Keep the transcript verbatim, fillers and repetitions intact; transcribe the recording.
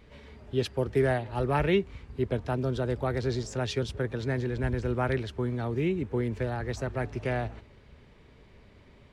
i esportiva al barri i per tant doncs, adequar aquestes instal·lacions perquè els nens i les nenes del barri les puguin gaudir i puguin fer aquesta pràctica